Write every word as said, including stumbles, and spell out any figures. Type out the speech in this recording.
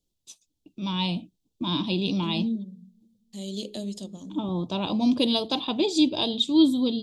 معاه، مع هيليق معاه. مم. هيليق قوي طبعا. اه طر... ممكن لو طرحة بيج يبقى الشوز